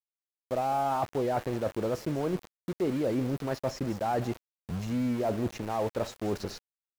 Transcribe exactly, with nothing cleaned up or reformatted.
para apoiar a candidatura da Simone, que teria aí muito mais facilidade de aglutinar outras forças